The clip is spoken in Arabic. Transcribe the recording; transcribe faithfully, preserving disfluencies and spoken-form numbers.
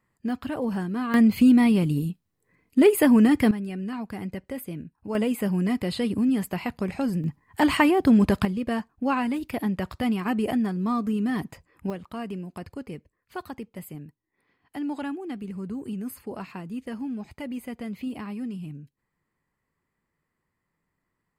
نقرأها معا فيما يلي. ليس هناك من يمنعك أن تبتسم، وليس هناك شيء يستحق الحزن. الحياة متقلبة، وعليك أن تقتنع بأن الماضي مات والقادم قد كتب، فقط ابتسم. المغرمون بالهدوء نصف أحاديثهم محتبسة في أعينهم.